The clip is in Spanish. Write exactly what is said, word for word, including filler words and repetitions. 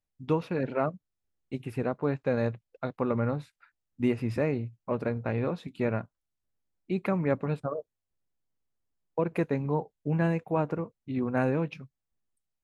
doce de RAM y quisiera pues tener ah, por lo menos dieciséis o treinta y dos siquiera y cambiar procesador porque tengo una de cuatro y una de ocho.